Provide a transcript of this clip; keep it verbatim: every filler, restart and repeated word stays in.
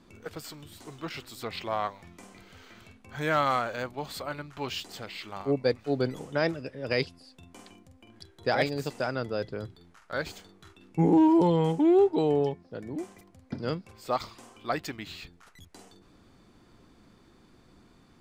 etwas um, um Büsche zu zerschlagen. Ja, er muss einen Busch zerschlagen. Oben, oben, oh, nein, rechts. Der Eingang ist auf der anderen Seite. Echt? Uh, Hugo. Ja, nu? Ne? Sag, leite mich.